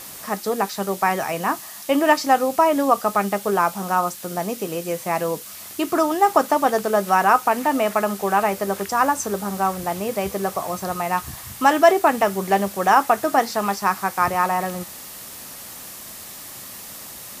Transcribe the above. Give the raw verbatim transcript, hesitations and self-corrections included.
ఖర్చు లక్ష రూపాయలు అయినా రెండు లక్షల రూపాయలు ఒక్క పంటకు లాభంగా వస్తుందని తెలియజేశారు. ఇప్పుడు ఉన్న కొత్త పద్ధతుల ద్వారా పంట మేపడం కూడా రైతులకు చాలా సులభంగా ఉందని, రైతులకు అవసరమైన మల్బరీ పంట గుడ్లను కూడా పట్టు పరిశ్రమ శాఖ కార్యాలయాల నుంచి